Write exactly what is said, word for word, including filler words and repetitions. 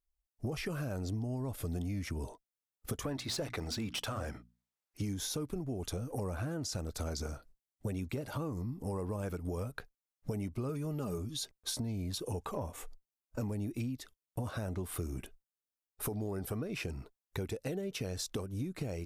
Wash your hands more often than usual, for twenty seconds each time. Use soap and water or a hand sanitizer when you get home or arrive at work, when you blow your nose, sneeze or cough, and when you eat or handle food. For more information, go to n h s dot u k